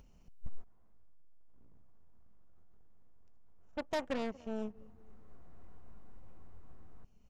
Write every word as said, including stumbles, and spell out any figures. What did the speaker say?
Фотографии.